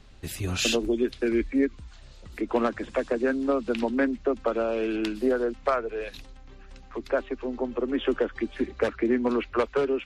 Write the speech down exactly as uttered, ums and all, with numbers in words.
Precioso. Me enorgullece decir que con la que está cayendo, de momento, para el Día del Padre, fue casi fue un compromiso que, adqui- que adquirimos los placeros